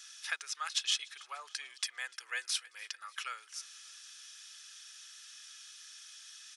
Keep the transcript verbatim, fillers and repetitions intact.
had as much as she could well do to mend the rents we made in our clothes.